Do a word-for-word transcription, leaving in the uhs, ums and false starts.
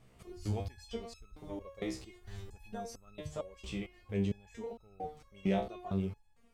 złotych, z czego z środków europejskich dofinansowanie w całości będzie wynosiło około miliarda. Pani